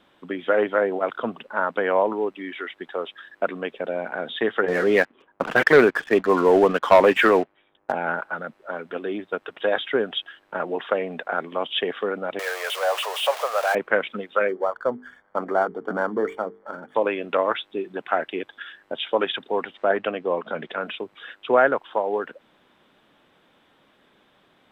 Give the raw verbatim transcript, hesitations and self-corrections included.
will be very, very welcomed uh, by all road users, because that'll make it a, a safer area, and particularly the Cathedral Row and the College Row. Uh, and I, I believe that the pedestrians uh, will find a lot safer in that area as well. So it's something that I personally very welcome. I'm glad that the members have uh, fully endorsed the, the Part eight. That's fully supported by Donegal County Council. So I look forward